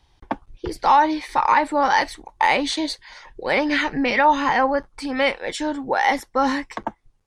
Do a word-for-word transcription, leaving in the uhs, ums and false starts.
He started five World X races, winning at Mid-Ohio with teammate Richard Westbrook.